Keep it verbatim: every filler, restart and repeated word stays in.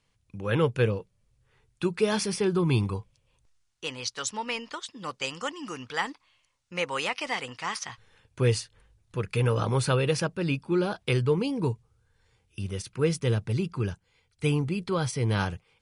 Bueno, pero ¿tú qué haces el domingo? En estos momentos no tengo ningún plan. Me voy a quedar en casa. Pues, ¿por qué no vamos a ver esa película el domingo? Y después de la película, te invito a cenar